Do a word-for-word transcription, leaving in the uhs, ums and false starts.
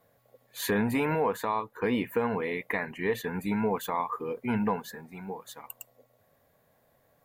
神经末梢可以分为感觉神经末梢和运动神经末梢。